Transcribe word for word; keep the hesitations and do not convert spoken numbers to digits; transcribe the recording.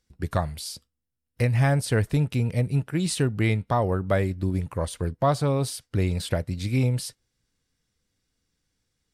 becomes. Enhance your thinking and increase your brain power by doing crossword puzzles, playing strategy games,